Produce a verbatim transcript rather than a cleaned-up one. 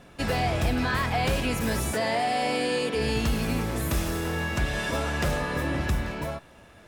In my eighties Mercedes.